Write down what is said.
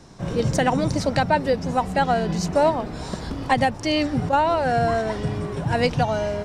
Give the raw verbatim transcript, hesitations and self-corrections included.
Et ça leur montre qu'ils sont capables de pouvoir faire euh, du sport, adapté ou pas, euh, avec leur... Euh